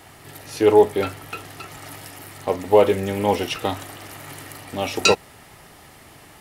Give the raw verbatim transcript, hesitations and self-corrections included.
сиропе обварим немножечко нашу